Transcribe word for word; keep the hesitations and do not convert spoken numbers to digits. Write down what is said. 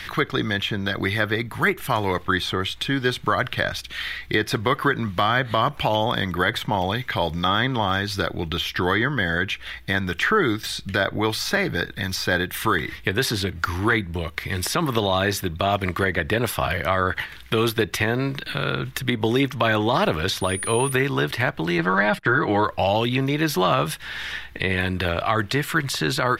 quickly mention that we have a great follow-up resource to this broadcast. It's a book written by Bob Paul and Greg Smalley called Nine Lies That Will Destroy Your Marriage and the Truths That Will Save It and Set It Free. Yeah, this is a great book, and some of the lies that Bob and Greg identify are those that tend uh, to be believed by a lot of us, like, oh, they lived happily ever after, or all you need is love. And uh, our differences are